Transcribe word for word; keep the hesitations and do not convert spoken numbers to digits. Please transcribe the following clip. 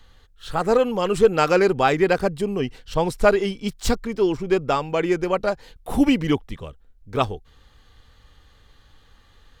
সাধারণ মানুষের নাগালের বাইরে রাখার জন্যই সংস্থার এই ইচ্ছাকৃত ওষুধের দাম বাড়িয়ে দেওয়াটা খুবই বিরক্তিকর। গ্রাহক